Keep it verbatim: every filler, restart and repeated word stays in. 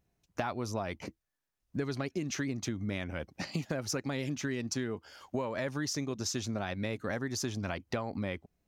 that was like, that was my entry into manhood. That was like my entry into, whoa, every single decision that I make or every decision that I don't make,